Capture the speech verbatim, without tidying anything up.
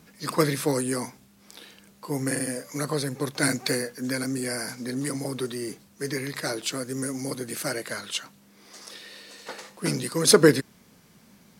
il quadrifoglio come una cosa importante della mia, del mio modo di vedere il calcio, del mio modo di fare calcio. Quindi, come sapete,